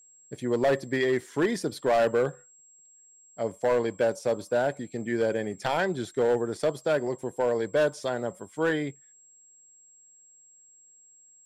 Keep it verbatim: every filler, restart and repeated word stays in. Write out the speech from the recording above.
If you would like to be a free subscriber of Farley Bets Substack, you can do that anytime. Just go over to Substack, look for Farley Bets, sign up for free.